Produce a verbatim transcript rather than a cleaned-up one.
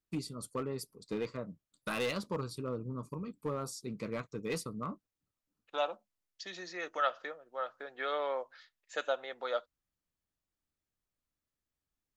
en los cuales pues te dejan tareas, por decirlo de alguna forma, y puedas encargarte de eso, ¿no? Claro, sí, sí, sí, es buena opción, es buena opción. Yo quizá también voy a